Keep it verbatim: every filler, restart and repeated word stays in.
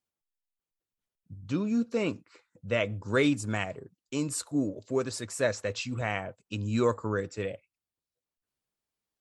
Do you think that grades mattered in school for the success that you have in your career today?